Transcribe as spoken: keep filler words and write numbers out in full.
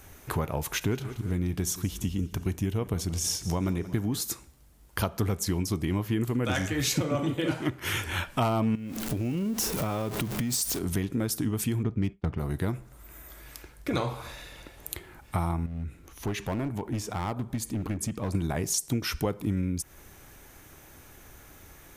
Card aufgestellt, wenn ich das richtig interpretiert habe. Also das war mir nicht bewusst. Gratulation zu dem auf jeden Fall mal. Danke ist, schon an mir. ähm, und äh, du bist Weltmeister über vierhundert Meter, glaube ich, gell? Genau. Ähm, voll spannend ist auch, du bist im Prinzip aus dem Leistungssport im